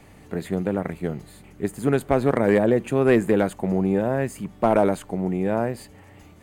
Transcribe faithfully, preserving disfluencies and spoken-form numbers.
Presión de las regiones. Este es un espacio radial hecho desde las comunidades y para las comunidades